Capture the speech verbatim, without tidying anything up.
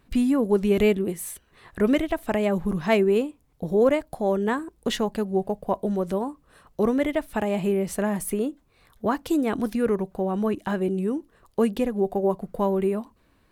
P U gũthiĩ Railways. Rũmĩrĩra bara ya Uhuru Highway, ũhũre kona, ũcoke guoko kwa ũmotho, ũrũmĩrĩre bara ya Haile Selassie, wakinya mũthiũrũrũko wa Moi Avenue, ũingĩre guoko gwaku kwa ũrĩo.